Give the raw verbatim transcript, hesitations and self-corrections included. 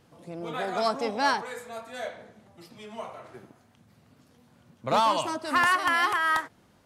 Kënë më përgati vetë. Bravo! Ha, ha, ha!